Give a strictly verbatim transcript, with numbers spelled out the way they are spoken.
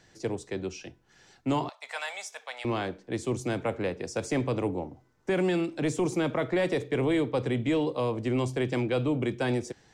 русской души. Но экономисты понимают ресурсное проклятие совсем по-другому. Термин «ресурсное проклятие» впервые употребил в девяносто третьем году британец